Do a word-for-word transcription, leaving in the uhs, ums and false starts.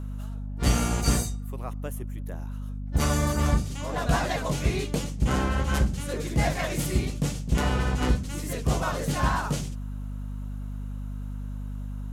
Faudra repasser plus tard. On n'a pas bien compris ce qu'il vient faire ici. Si c'est pour voir les stars.